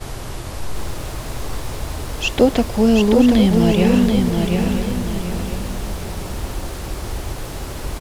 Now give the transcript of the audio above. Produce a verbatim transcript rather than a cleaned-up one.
Что такое лунные моря?